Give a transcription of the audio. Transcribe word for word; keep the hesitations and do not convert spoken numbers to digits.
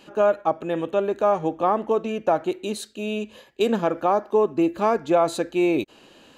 कर अपने मुतल्लिका हुकाम को दी ताकि इसकी इन हरकत को देखा जा सके।